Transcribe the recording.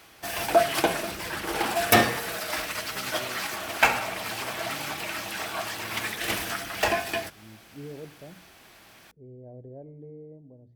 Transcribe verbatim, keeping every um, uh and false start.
Y de vuelta, eh, agregarle, bueno,